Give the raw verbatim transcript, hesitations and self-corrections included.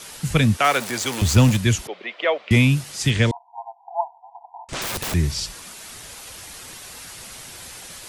enfrentar a desilusão de descobrir que alguém se relaciona com desse.